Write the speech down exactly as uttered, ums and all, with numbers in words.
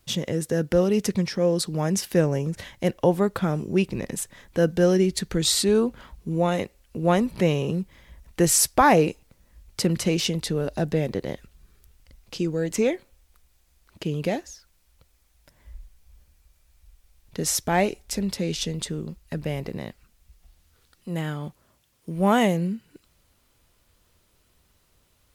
is the ability to control one's feelings and overcome weakness, the ability to pursue one one thing despite temptation to abandon it. Keywords here. Can you guess? Despite temptation to abandon it. Now, one